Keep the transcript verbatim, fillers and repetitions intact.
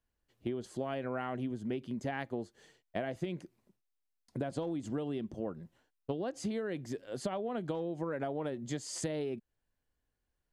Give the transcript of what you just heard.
He was flying around. He was making tackles. And I think that's always really important. So let's hear. Ex- so I want to go over and I want to just say